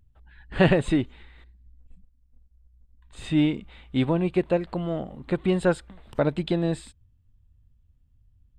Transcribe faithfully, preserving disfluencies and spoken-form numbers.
Sí, sí. Y bueno, ¿y qué tal? ¿Cómo, qué piensas? Para ti, ¿quién es?